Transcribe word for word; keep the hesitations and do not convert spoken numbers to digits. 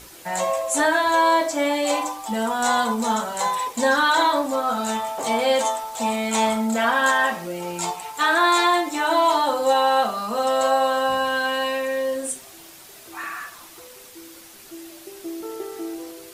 hesitate no more, no more. It cannot wait. I'm yours. Wow.